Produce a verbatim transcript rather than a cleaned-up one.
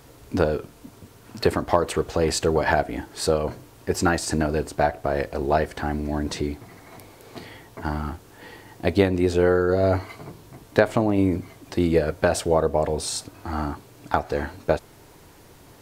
the different parts replaced or what have you. So it's nice to know that it's backed by a lifetime warranty. Uh, again, these are uh, definitely the uh, best water bottles uh, out there. Best